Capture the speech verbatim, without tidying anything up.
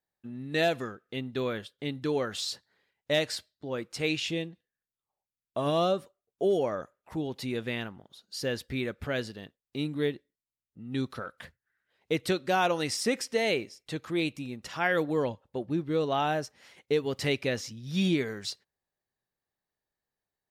never endorse, endorse exploitation of or cruelty of animals, says PETA President Ingrid Newkirk. It took God only six days to create the entire world, but we realize it will take us years